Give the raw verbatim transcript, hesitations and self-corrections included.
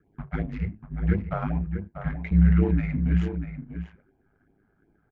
Accumulonemus